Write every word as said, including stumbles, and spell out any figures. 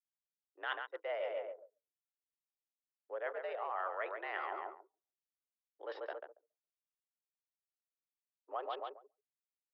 Not today. Whatever they are right now, listen. One, one, one.